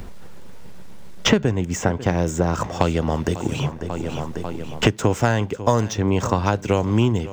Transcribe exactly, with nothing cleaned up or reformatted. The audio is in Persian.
چه بنویسم که از زخم‌هایمان بگوییم؟ که تفنگ آنچه می‌خواهد را می‌نویسد.